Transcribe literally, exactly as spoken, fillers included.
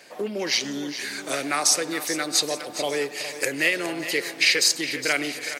Umožní následně financovat opravy nejenom těch šesti vybraných